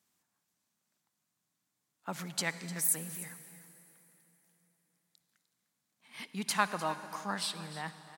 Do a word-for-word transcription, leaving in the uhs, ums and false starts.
of rejecting the Savior. You talk about crushing the